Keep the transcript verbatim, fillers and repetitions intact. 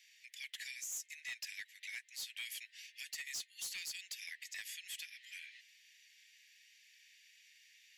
Podcasts in den Tag begleiten zu dürfen. Heute ist Ostersonntag, der fünfte April.